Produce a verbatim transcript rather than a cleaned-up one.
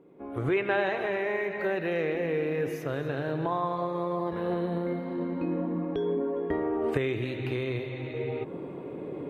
विनय करे सनमान तेहि के